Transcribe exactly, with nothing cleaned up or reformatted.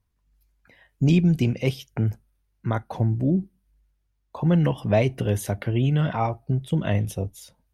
Neben dem Echten Macombu kommen noch weitere Saccharina-Arten zum Einsatz.